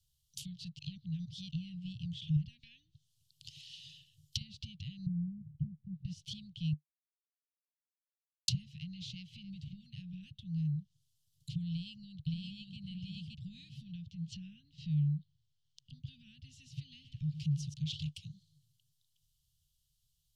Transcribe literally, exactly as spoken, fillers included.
vollzutreiben, nämlich eher wie im Schleudergang. Der steht ein das Team gegen Chef, eine Chefin mit hohen Erwartungen. Kollegen und Kolleginnen, die prüfen und auf den Zahn fühlen. Und privat ist es vielleicht auch kein Zuckerschlecken.